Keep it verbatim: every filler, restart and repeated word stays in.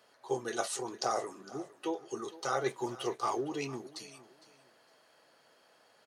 come l'affrontare un lutto o lottare contro paure inutili.